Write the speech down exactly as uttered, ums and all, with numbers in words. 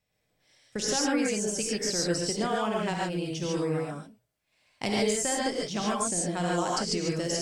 For some reason, the Secret Service did not want him having any jewelry on. And it is said that Johnson had a lot to do with this,